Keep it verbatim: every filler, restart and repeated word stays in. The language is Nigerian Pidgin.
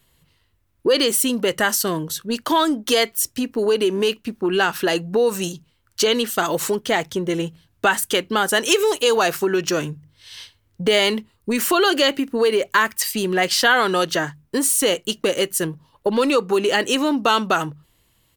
wey dey sing better songs. We can't get people where they make people laugh like Bovi, Jennifer or Funke Akindele, Basket Mouth, and even A Y follow join. Then we follow get people where they act film like Sharon Oja, Nse Ikpe Etim, Omoni Oboli, and even Bam Bam,